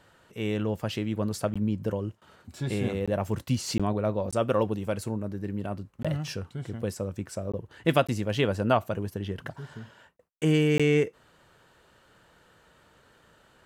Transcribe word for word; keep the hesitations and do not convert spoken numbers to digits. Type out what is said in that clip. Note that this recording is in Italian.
e lo facevi quando stavi in mid-roll, sì, ed sì. era fortissima quella cosa, però lo potevi fare solo in una determinata patch, uh-huh, sì, che sì. poi è stata fissata dopo. E infatti si faceva, si andava a fare questa ricerca. Sì, sì. E